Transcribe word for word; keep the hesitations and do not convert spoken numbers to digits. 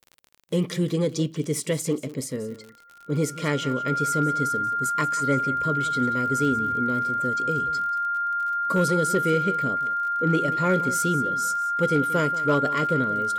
including a deeply distressing episode when his casual anti-Semitism was accidentally published in the magazine in nineteen thirty-eight, causing a severe hiccup in the apparently seamless, but in fact rather agonized,